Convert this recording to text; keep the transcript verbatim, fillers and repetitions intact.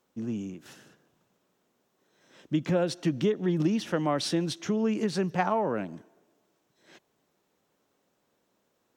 believe. Because to get released from our sins truly is empowering.